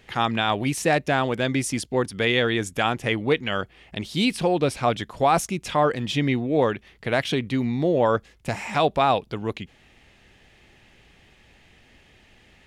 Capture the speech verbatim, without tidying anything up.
com now. We sat down with N B C Sports Bay Area's Dante Whitner, and he told us how Jaquiski Tartt and Jimmy Ward could actually do more to help out the rookie.